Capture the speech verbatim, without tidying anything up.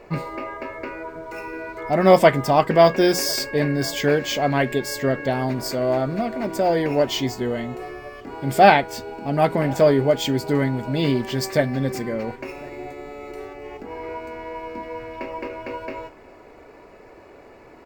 I don't know if I can talk about this in this church. I might get struck down, so I'm not going to tell you what she's doing. In fact, I'm not going to tell you what she was doing with me just ten minutes ago.